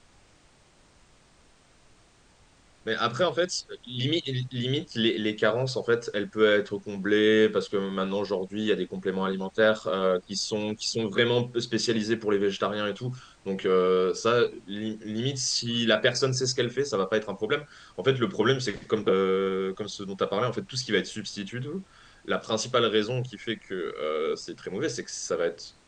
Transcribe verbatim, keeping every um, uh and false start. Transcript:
Mais après, en fait, limite, limite les, les carences, en fait, elles peuvent être comblées parce que maintenant, aujourd'hui, il y a des compléments alimentaires euh, qui sont, qui sont vraiment spécialisés pour les végétariens et tout. Donc, euh, ça, li- limite, si la personne sait ce qu'elle fait, ça va pas être un problème. En fait, le problème, c'est que comme, euh, comme ce dont tu as parlé, en fait, tout ce qui va être substitut, tout, la principale raison qui fait que euh, c'est très mauvais, c'est que ça va être